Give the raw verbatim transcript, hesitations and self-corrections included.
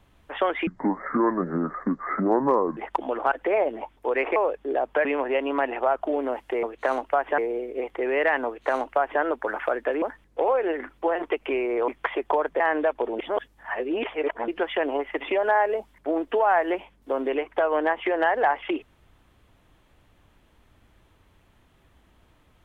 Son situaciones excepcionales, como los A T N. Por ejemplo, la pérdida de animales vacunos este, que estamos pasando, este verano que estamos pasando por la falta de agua, o el puente que se corta anda por un... Hay situaciones excepcionales, puntuales, donde el Estado Nacional así